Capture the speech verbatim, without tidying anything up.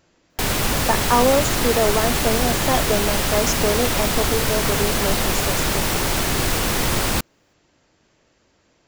The Owls were the ones playing aside when Michael scolded and hoping nobody noticed the slip.